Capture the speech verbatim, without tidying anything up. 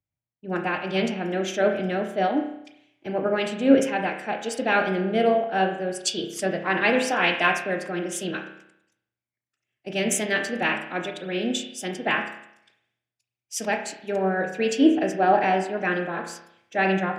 You want that, again, to have no stroke and no fill. And what we're going to do is have that cut just about in the middle of those teeth, so that on either side, that's where it's going to seam up. Again, send that to the back. Object arrange, send to back. Select your three teeth as well as your bounding box. Drag and drop